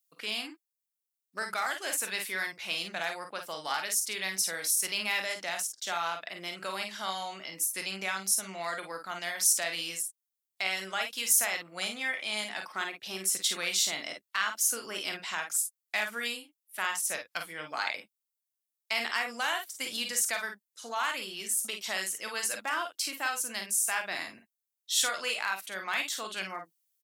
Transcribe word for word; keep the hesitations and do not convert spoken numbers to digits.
cooking, regardless of if you're in pain, but I work with a lot of students who are sitting at a desk job and then going home and sitting down some more to work on their studies. And like you said, when you're in a chronic pain situation, it absolutely impacts every facet of your life. And I loved that you discovered Pilates because it was about two thousand seven, shortly after my children were